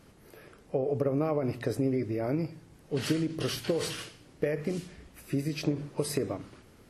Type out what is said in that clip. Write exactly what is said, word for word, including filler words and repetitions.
o obravnavanih kaznivih dejanjih odvzeli prostost petim fizičnim osebam.